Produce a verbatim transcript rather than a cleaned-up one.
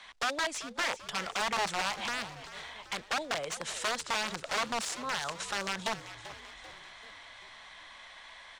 Always he walked on Odin's right hand, and always the first light of Odin's smile fell on him.